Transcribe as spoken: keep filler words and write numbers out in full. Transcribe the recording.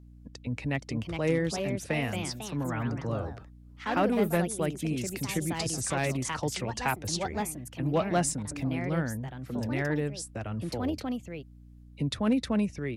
in connecting, connecting players, players and fans, and fans from around the globe. globe. How, How do events, events like these contribute to society's cultural tapestry, and what lessons can we learn from the narratives that unfold? In twenty twenty-three,